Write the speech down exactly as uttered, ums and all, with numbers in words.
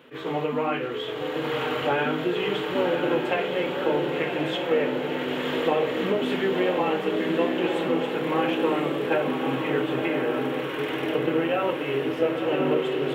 Some other riders. Um, there's used to a little technique called kick and scrape. But most of you realise that you're not just supposed to mash down the pedal from here to here. But the reality is that's when most of us